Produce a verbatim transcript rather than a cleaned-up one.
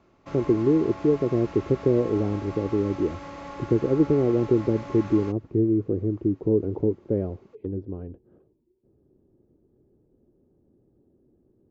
something new, it feels like I have to tiptoe around with every idea, because everything I want in bed could be an opportunity for him to quote-unquote fail in his mind.